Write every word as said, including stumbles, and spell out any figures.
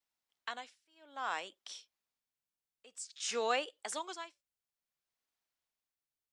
And I feel like it's joy. As long as I